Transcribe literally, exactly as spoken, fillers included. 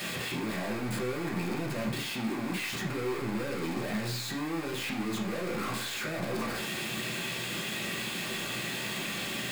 She had informed me that she wished to go away as soon as she was well enough strong.